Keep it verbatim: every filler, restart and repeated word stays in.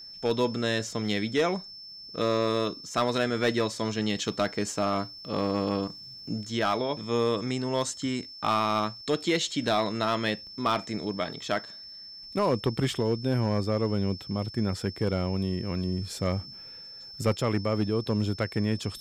podobné som nevidel. Uh, samozrejme vedel som, že niečo také sa uh, dialo v minulosti a to tiež ti dal námet Martin Urbánik, však? No, to prišlo od neho a zároveň od Martina Sekera. Oni, oni sa začali baviť o tom, že také niečo chcú